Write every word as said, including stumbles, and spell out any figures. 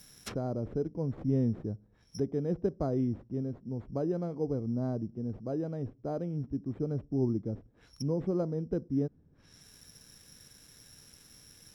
hacer conciencia de que en este país quienes nos vayan a gobernar y quienes vayan a estar en instituciones públicas no solamente piensan